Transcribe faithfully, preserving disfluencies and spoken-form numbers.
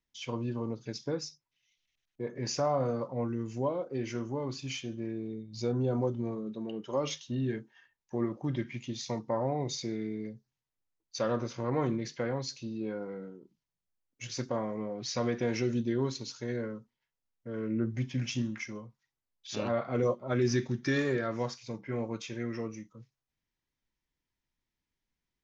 survivre notre espèce. Et, et ça, euh, on le voit, et je vois aussi chez des amis à moi de mon- dans mon entourage qui, euh, pour le coup, depuis qu'ils sont parents, c'est, ça a l'air d'être vraiment une expérience qui, euh, je sais pas, hein, si ça avait été un jeu vidéo, ce serait euh, euh, le but ultime, tu vois. Hmm. À, à leur- à les écouter et à voir ce qu'ils ont pu en retirer aujourd'hui, quoi.